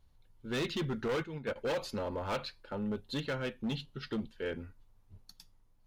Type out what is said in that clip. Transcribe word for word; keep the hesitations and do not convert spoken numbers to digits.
Welche Bedeutung der Ortsname hat, kann mit Sicherheit nicht bestimmt werden.